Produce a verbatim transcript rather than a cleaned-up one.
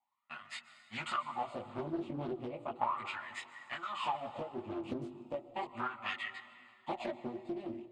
You cover us at bonus you would pay for car insurance, and they'll show you coverages that fit your budget. Get your quote today.